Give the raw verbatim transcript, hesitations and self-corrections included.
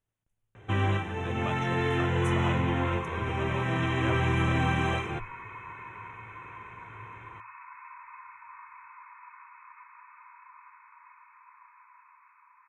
Wenn man schon keine Zahlen hat, sollte man auch nicht mehr liefern.